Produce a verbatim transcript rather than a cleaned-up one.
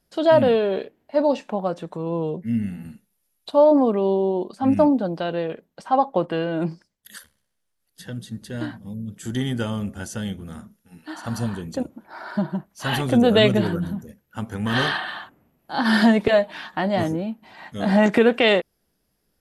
음, 투자를 해보고 싶어가지고 음. 처음으로 음. 삼성전자를 사봤거든. 참 진짜 어, 주린이다운 발상이구나. 음, 삼성전자. 근- 삼성전자 근데 얼마 내가 주고 샀는데? 한 백만 원? 아, 그러니까 아니 아니 어, 그렇게